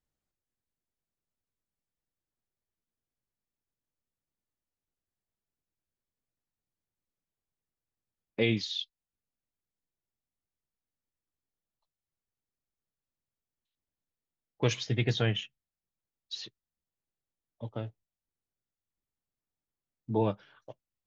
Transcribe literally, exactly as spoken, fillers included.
É isso. Com as especificações. Sim. Ok. Boa.